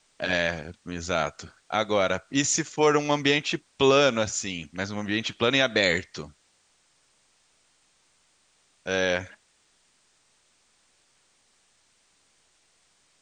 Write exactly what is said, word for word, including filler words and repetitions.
É, exato. Agora, e se for um ambiente plano assim, mas um ambiente plano e aberto? É,